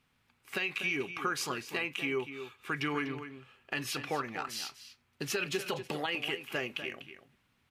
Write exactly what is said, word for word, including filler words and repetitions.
Thank, thank you, you, personally, thank, thank you, you for doing, for doing and supporting, and supporting us. us. Instead of just Instead a blanket, just a blanket thank, thank you. you.